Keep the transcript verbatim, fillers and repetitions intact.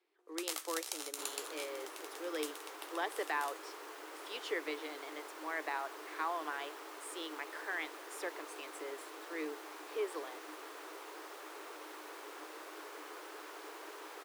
reinforcing to me is it's really less about future vision, and it's more about how am I seeing my current circumstances through his lens.